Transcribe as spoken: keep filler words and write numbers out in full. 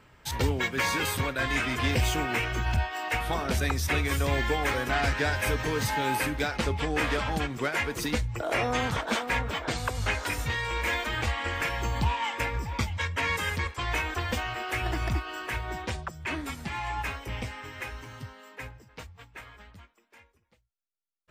Groove, it's just when I need to get true. Fonz ain't slinging no gold, and I got to push, cause you got to pull your own gravity. Oh.